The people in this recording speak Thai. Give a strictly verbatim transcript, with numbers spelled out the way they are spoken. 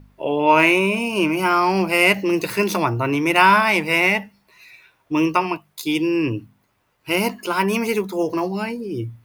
โอ๊ย ไม่เอาเพชร มึงจะขึ้นสวรรค์ตอนนี้ไม่ได้เพชร มึงต้องมากิน เพชร ร้านนี้ไม่ใช่ถูก ๆ นะเว้ย